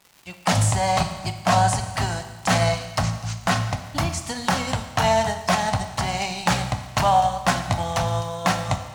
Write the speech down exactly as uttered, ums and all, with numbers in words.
You could say it was a good day, at least a little better than the day in Baltimore.